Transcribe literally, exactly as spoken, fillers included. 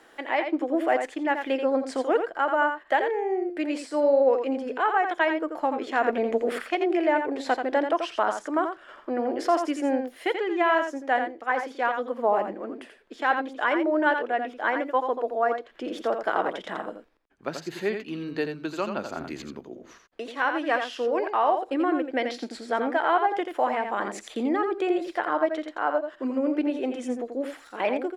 meinen alten Beruf als Kinderpflegerin zurück, aber dann bin ich so in die Arbeit reingekommen. Ich habe den Beruf kennengelernt und es hat mir dann doch Spaß gemacht. Und nun ist aus diesem Vierteljahr sind dann dreißig Jahre geworden und ich habe nicht einen Monat oder nicht eine Woche bereut, die ich dort gearbeitet habe. Was gefällt Ihnen denn besonders an diesem Beruf? Ich habe ja schon auch immer mit Menschen zusammengearbeitet. Vorher waren es Kinder, mit denen ich gearbeitet habe. Und nun bin ich in diesen Beruf reingekommen